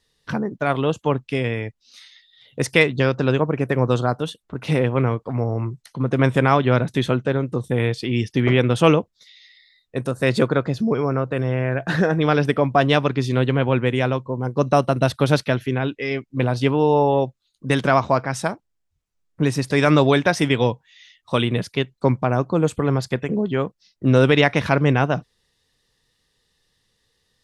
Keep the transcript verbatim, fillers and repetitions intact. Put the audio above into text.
dejan entrarlos porque es que yo te lo digo porque tengo dos gatos, porque, bueno, como, como te he mencionado, yo ahora estoy soltero, entonces, y estoy viviendo solo. Entonces yo creo que es muy bueno tener animales de compañía porque si no yo me volvería loco. Me han contado tantas cosas que al final eh, me las llevo del trabajo a casa, les estoy dando vueltas y digo, jolín, es que comparado con los problemas que tengo yo, no debería quejarme nada.